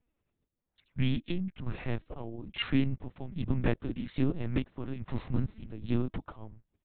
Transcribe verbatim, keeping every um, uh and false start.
We aim to have our train perform even better this year and make further improvements in the year to come.